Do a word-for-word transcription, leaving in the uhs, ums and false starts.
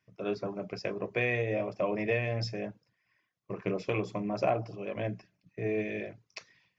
o tal vez alguna empresa europea o estadounidense, porque los sueldos son más altos, obviamente. Eh,